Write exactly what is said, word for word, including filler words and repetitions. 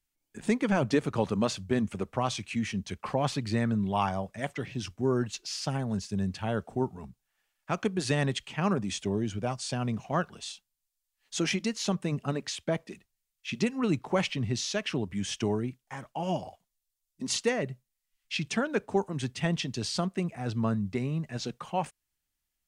Think of how difficult it must have been for the prosecution to cross-examine Lyle after his words silenced an entire courtroom. How could Bozanich counter these stories without sounding heartless? So she did something unexpected. She didn't really question his sexual abuse story at all. Instead, she turned the courtroom's attention to something as mundane as a coffee.